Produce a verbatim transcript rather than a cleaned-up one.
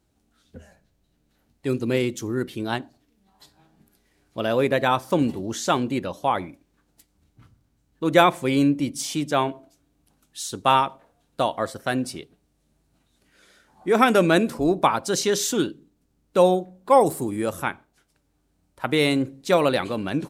弟兄姊妹，主日平安。我来为大家诵读上帝的话语。路加福音第七章十八到二十三节。约翰的门徒把这些事都告诉约翰，他便叫了两个门徒，